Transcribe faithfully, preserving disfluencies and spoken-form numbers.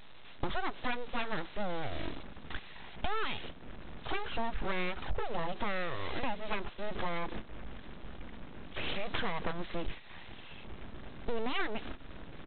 我这个专家呢是，因为空心子啊会有一个类似像是一个石头的东西，你没有